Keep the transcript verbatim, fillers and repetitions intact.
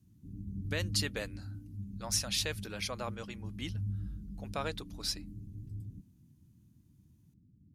Ben Djeben, l'ancien chef de la gendarmerie mobile, comparaît au procès.